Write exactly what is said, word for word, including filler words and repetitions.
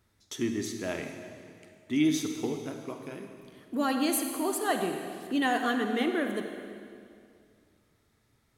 To this day. Do you support that blockade? Why, yes, of course I do. You know, I'm a member of the